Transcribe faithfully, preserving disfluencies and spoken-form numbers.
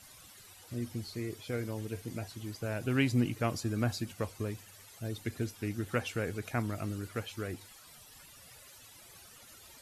You can see it showing all the different messages there. The reason that you can't see the message properly is because the refresh rate of the camera and the refresh rate